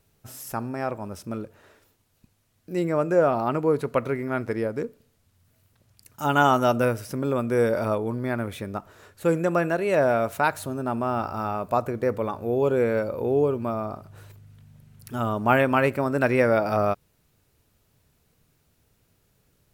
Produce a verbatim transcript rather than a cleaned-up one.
செம்மையாக இருக்கும் அந்த ஸ்மெல். நீங்கள் வந்து அனுபவிச்சப்பட்டிருக்கீங்களான்னு தெரியாது, ஆனால் அந்த அந்த ஸ்மெல் வந்து உண்மையான விஷயந்தான். ஸோ இந்த மாதிரி நிறைய ஃபேக்ட்ஸ் வந்து நம்ம பார்த்துக்கிட்டே போகலாம். ஒவ்வொரு ஒவ்வொரு ம மழை மழைக்கும் வந்து நிறைய